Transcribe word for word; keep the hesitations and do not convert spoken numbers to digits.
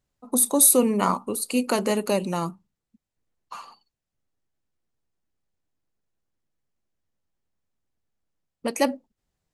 उसको सुनना, उसकी कदर करना। मतलब